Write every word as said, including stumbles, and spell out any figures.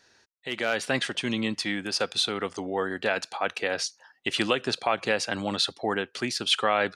Hey guys, thanks for tuning into this episode of the Warrior Dads podcast. If you like this podcast and want to support it, please subscribe,